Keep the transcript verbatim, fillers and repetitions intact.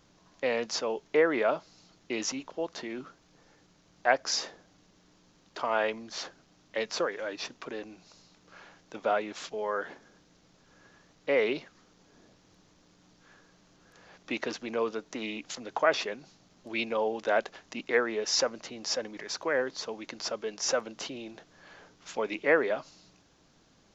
And so area is equal to x times, and sorry, I should put in the value for A, because we know that the from the question, we know that the area is seventeen centimeters squared, so we can sub in seventeen for the area.